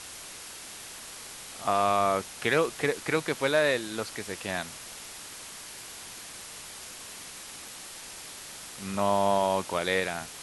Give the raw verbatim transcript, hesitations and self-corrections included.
Ah, creo, creo, creo que fue la de los que se quedan. No, ¿cuál era?